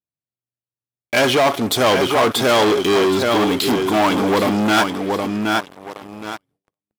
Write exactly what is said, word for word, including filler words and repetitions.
As y'all can tell, the cartel is going to keep going, and what I'm not, what I'm not.